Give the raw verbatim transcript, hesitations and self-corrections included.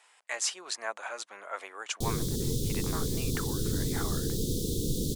As he was now the husband of a rich woman, he did not need to work very hard.